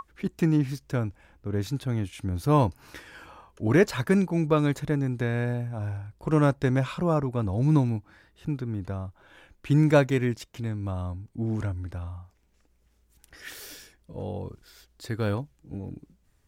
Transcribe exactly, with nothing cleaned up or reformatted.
휘트니 휴스턴 노래 신청해 주시면서 올해 작은 공방을 차렸는데 아, 코로나 때문에 하루하루가 너무너무 힘듭니다. 빈 가게를 지키는 마음 우울합니다. 어, 제가요 어,